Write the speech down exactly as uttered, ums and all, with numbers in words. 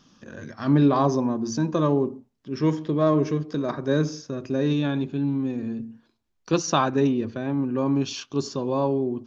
عامل العظمة. بس انت لو شفته بقى وشفت الأحداث هتلاقيه يعني فيلم قصة عادية، فاهم؟ اللي هو مش قصة واو